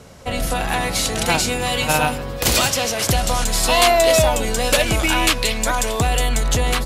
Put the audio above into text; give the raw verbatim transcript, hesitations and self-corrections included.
Ready for action, think she ready for. Watch as I step on the scene. This how we live, no acting, not a wet in the dreams.